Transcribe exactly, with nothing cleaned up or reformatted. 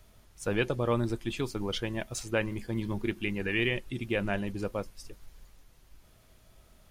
Совет обороны заключил соглашение о создании механизма укрепления доверия и региональной безопасности.